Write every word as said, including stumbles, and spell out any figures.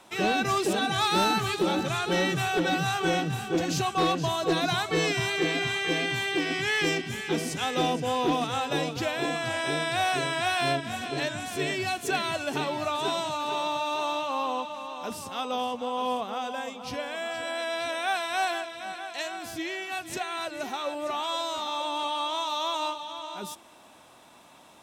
یارو سلامی فخرمی نبهمه که شما مادرمی السلام علیکم الفیت الهورا السلام علیکم الفیت الهورا